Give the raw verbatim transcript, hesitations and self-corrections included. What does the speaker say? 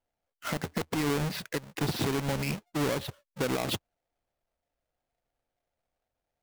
Her appearance at the ceremony was the last.